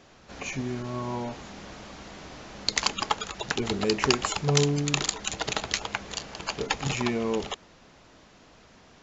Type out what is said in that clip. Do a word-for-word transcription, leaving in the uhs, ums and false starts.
Geo. There's a matrix mode. Geo.